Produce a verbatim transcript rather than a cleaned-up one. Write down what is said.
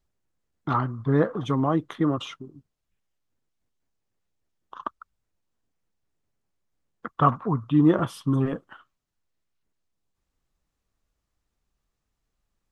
عداء جامايكي مشهور. طب اديني اسماء.